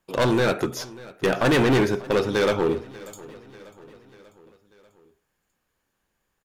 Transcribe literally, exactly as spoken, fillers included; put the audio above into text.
allneelatud ja anime inimesed pole sellega rahul.